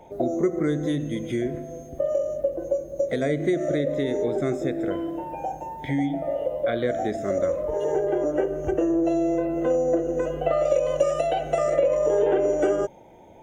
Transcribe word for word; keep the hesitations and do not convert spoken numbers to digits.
aux propriétés de Dieu. Elle a été prêtée aux ancêtres, puis à leurs descendants.